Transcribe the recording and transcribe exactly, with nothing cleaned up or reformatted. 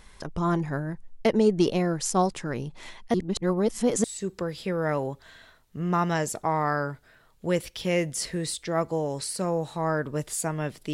upon her. It made the air sultry. Superhero mamas are with kids who struggle so hard with some of the